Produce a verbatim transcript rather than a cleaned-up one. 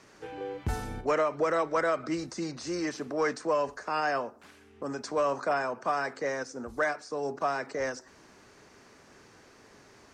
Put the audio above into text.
What up, what up, what up, B T G? It's your boy twelve Kyle from the twelve Kyle podcast and the Rap Soul podcast.